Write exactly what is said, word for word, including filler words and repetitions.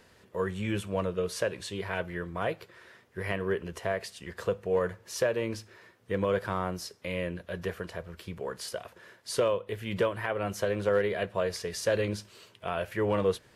or use one of those settings. So you have your mic, your handwritten to text, your clipboard settings, the emoticons, and a different type of keyboard stuff. So if you don't have it on settings already, I'd probably say settings. Uh, if you're one of those